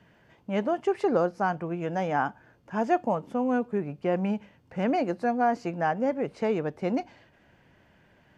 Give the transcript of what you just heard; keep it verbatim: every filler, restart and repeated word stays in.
얘도 줍실로 산두기 유나야 다자콘 송원 구기 겸이 뱀에게 정가식 나 내비 체이버 테니